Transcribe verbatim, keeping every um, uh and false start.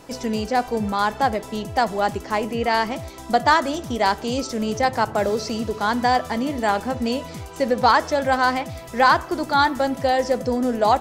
राकेश जुनेजा को मारता व पीटता हुआ दिखाई दे रहा है। बता दें कि राकेश जुनेजा का पड़ोसी दुकानदार अनिल राघव ने से विवाद चल रहा है। रात को दुकान बंद कर जब दोनों लौट